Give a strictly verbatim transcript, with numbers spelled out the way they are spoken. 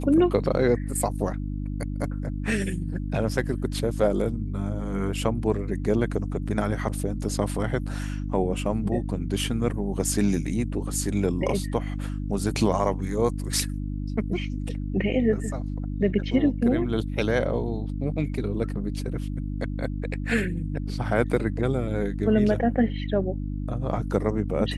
كله. كله ايوه تسعة في واحد. انا فاكر كنت شايف اعلان آه، شامبو الرجاله كانوا كاتبين عليه حرفيا تسعة في واحد. هو شامبو، ده كونديشنر، وغسيل للايد، وغسيل ده ايه ده؟ للاسطح، وزيت للعربيات. ده ايه ده ده؟ تسعة في واحد. ده بيتشرب وكريم كمان؟ للحلاقه، وممكن اقول لك بيتشرف. في حياة الرجاله ولما جميله. تعطش اشربه. اه هتجربي بقى. مش